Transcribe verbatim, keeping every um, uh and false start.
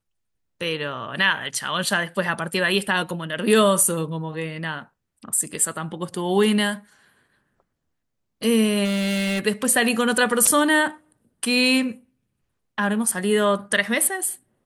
Pero nada, el chabón ya después a partir de ahí estaba como nervioso, como que nada. Así que esa tampoco estuvo buena. Eh, después salí con otra persona que habremos salido tres veces.